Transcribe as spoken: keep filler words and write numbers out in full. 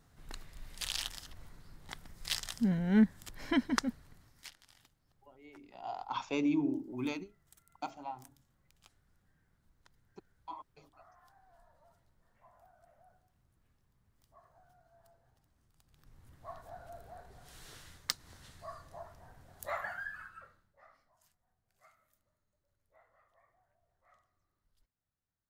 مم. وإيه، احفادي وولادي قفل عنهم.